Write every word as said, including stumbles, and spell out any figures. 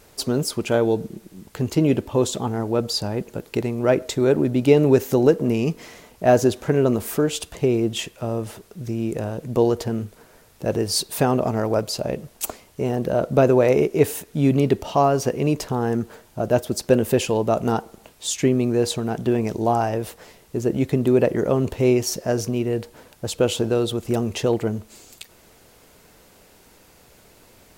which I will continue to post on our website, but getting right to it, we begin with the litany as is printed on the first page of the uh, bulletin that is found on our website. And uh, by the way, if you need to pause at any time, uh, that's what's beneficial about not streaming this or not doing it live, is that you can do it at your own pace as needed, especially those with young children.